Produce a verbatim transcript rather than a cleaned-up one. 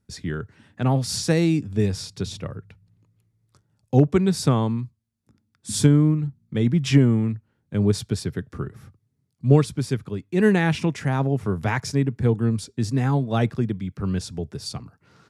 here. And I'll say this to start. Open to some, soon, maybe June, and with specific proof. More specifically, international travel for vaccinated pilgrims is now likely to be permissible this summer.